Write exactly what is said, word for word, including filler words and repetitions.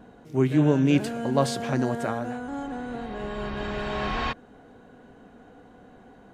where you will meet Allah subhanahu wa ta'ala.